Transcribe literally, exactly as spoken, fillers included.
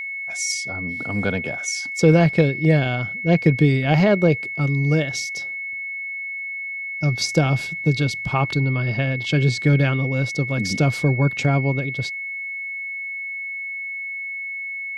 Yes, I'm I'm gonna guess. So that could, yeah, that could be. I had like a list of stuff that just popped into my head. Should I just go down the list of like stuff for work travel that just